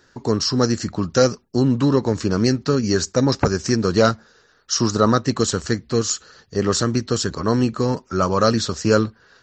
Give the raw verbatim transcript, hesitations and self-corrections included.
con suma dificultad un duro confinamiento y estamos padeciendo ya sus dramáticos efectos en los ámbitos económico, laboral y social